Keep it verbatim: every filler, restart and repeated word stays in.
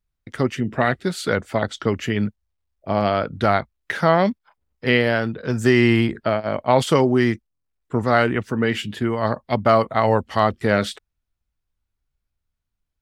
coaching practice at fox coaching dot com. And the uh, also we provide information to our about our podcast